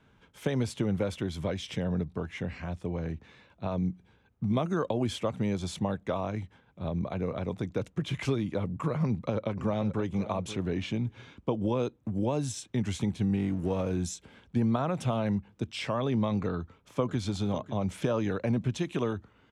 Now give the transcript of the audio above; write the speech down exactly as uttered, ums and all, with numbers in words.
famous to investors, vice chairman of Berkshire Hathaway. Um, Munger always struck me as a smart guy. Um, I don't. I don't think that's particularly a, ground, a, a groundbreaking observation. But what was interesting to me was the amount of time that Charlie Munger focuses on, on failure, and in particular,